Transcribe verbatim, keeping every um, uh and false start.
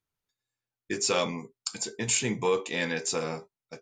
It's um it's an interesting book, and it's a, a